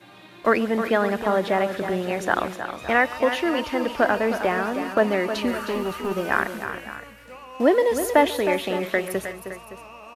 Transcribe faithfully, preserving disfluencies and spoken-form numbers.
or even feeling apologetic for being yourself. In our culture, we tend to put others down when they're too free with who they are. Women especially are shamed for existing.